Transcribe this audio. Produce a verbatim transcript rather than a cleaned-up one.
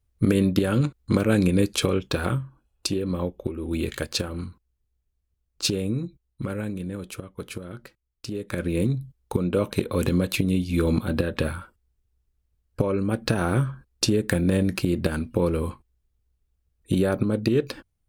Min dyang ma rangine col tar tye ma okulu wiye ka cam. Ceng ma rangine ocwak ocwak tye ka ryeny kun dok i ode ma cwinye yom adada. Pol matar tye ka nen ki i dan polo. Yat madit